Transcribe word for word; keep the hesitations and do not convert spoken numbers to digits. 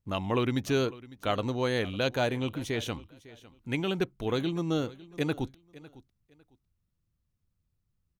നമ്മൾ ഒരുമിച്ച് കടന്നുപോയ എല്ലാ കാര്യങ്ങൾക്കും ശേഷം നിങ്ങൾ എന്റെ പുറകിൽ നിന്ന് എന്നെ കുത്തി